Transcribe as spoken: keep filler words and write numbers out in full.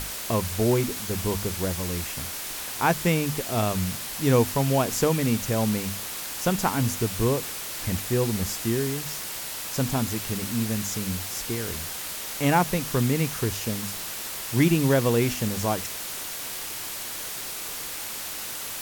avoid the book of Revelation. I think, um, you know, from what so many tell me, sometimes the book can feel mysterious. Sometimes it can even seem scary. And I think for many Christians, reading Revelation is like